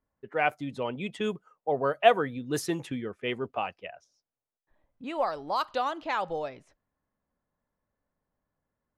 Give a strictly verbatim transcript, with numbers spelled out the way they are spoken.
The Draft Dudes on YouTube or wherever you listen to your favorite podcasts. You are Locked On Cowboys,